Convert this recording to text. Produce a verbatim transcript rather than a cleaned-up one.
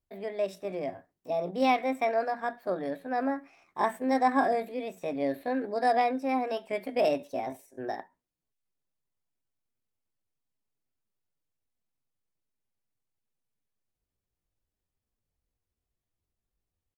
özgürleştiriyor. Yani bir yerde sen ona hapsoluyorsun ama aslında daha özgür hissediyorsun. Bu da bence hani kötü bir etki aslında.